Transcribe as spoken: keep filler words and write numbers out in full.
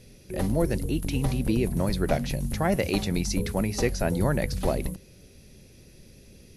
and more than eighteen decibels of noise reduction. Try the H M E C twenty-six on your next flight.